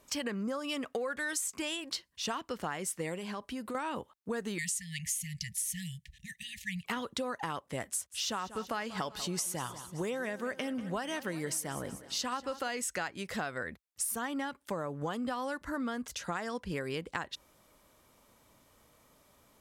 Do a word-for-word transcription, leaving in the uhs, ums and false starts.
Hit a million orders stage? Shopify's there to help you grow. Whether you're selling scented soap or offering outdoor outfits, Shopify, Shopify helps you sell. Wherever and whatever you're selling, Shopify's got you covered. Sign up for a one dollar per month trial period at